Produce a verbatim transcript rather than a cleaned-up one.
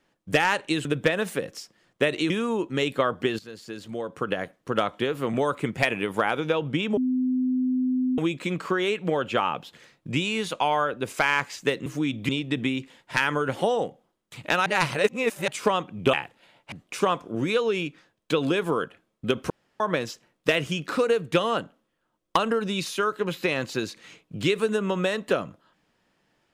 That is the benefits. That if you make our businesses more product, productive and more competitive, rather, they'll be more. We can create more jobs. These are the facts that if we need to be hammered home. And I think if Trump did that, Trump really delivered the performance that he could have done under these circumstances, given the momentum